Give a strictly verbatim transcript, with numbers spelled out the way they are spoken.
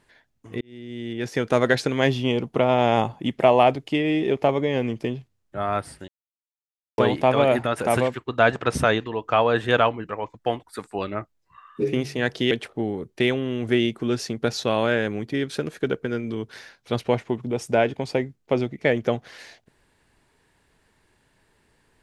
E assim, eu tava gastando mais dinheiro pra ir pra lá do que eu tava ganhando, entende? Ah, sim. Pô, Então então, tava, então essa essa tava, dificuldade pra sair do local é geral mesmo, pra qualquer ponto que você for, né? sim, sim, aqui, é, tipo, ter um veículo assim, pessoal, é muito, e você não fica dependendo do transporte público da cidade, consegue fazer o que quer. Então,